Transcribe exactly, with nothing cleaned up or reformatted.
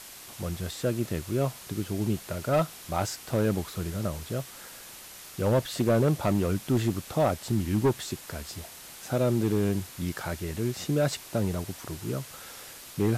먼저 시작이 되고요. 그리고 조금 있다가 마스터의 목소리가 나오죠. 영업시간은 밤 열두 시부터 아침 일곱 시까지. 사람들은 이 가게를 심야식당이라고 부르고요. 매일